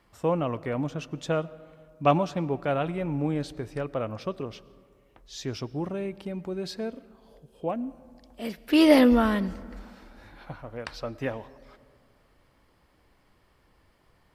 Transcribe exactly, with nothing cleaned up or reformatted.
A lo que vamos a escuchar, vamos a invocar a alguien muy especial para nosotros. ¿Se os ocurre quién puede ser, Juan? Spiderman. A ver, Santiago.